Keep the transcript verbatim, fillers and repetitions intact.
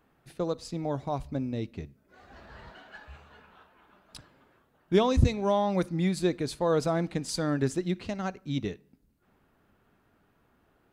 Philip Seymour Hoffman naked. The only thing wrong with music, as far as I'm concerned, is that you cannot eat it.